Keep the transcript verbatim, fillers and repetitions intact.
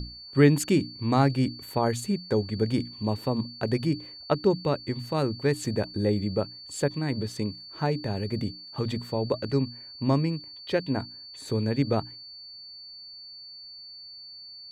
ꯄ꯭ꯔꯤꯟꯁꯀꯤ ꯃꯥꯒꯤ ꯐꯥꯔꯁꯤ ꯇꯧꯒꯤꯕꯒꯤ ꯃꯐꯝ ꯑꯗꯒꯤ ꯑꯇꯣꯞꯄ ꯏꯝꯐꯥꯜ ꯋꯦꯁꯠꯁꯤꯗ ꯂꯩꯔꯤꯕ ꯁꯛꯅꯥꯏꯕꯁꯤꯡ ꯍꯥꯏꯇꯥꯔꯒꯗꯤ ꯍꯧꯖꯤꯛ ꯐꯥꯎꯕ ꯑꯗꯨꯝ ꯃꯃꯤꯡ ꯆꯠꯅ ꯁꯣꯟꯅꯔꯤꯕ